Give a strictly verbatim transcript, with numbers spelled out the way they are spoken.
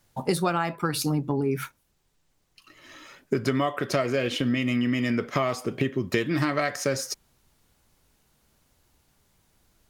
is what I personally believe. The democratization, meaning you mean in the past that people didn't have access to